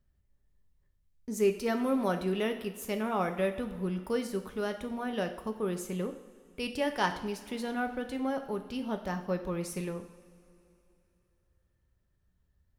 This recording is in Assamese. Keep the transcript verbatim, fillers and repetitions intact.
যেতিয়া মোৰ মড্যুলাৰ কিটছেনৰ অৰ্ডাৰটো ভুলকৈ জোখ লোৱাটো মই লক্ষ্য কৰিছিলোঁ তেতিয়া কাঠমিস্ত্ৰীজনৰ প্ৰতি মই অতি হতাশ হৈ পৰিছিলোঁ।